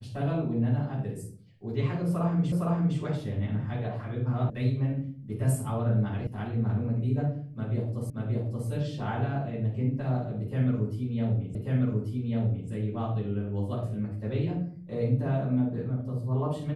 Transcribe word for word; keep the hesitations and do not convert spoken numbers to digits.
اشتغل وان انا ادرس. ودي حاجه بصراحه مش بصراحه مش وحشه، يعني انا حاجه حاببها. دايما بتسعى ورا المعرفه، تتعلم معلومه جديده. ما بيقتص ما بيقتصرش على انك انت بتعمل روتين يومي بتعمل روتين يومي زي بعض الوظائف المكتبيه. آه، انت ما ب- ما بتتطلبش